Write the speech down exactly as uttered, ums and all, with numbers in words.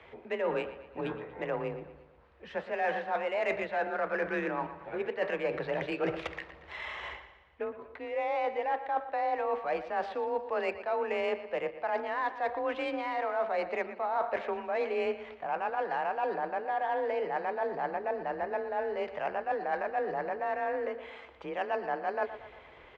Belowe, oui, Belowe, oui. Je sais là, je savais l'air et puis ça me rappelait plus du nom. Oui, peut-être bien que c'est la gigolette. Le curé de la cappello fai sa suppo de caulè per pragnazza cuciniero la fai trempà per un baile tra la la la la la la la la la la la la la la la la la tra la la la la la la la la tira la la la la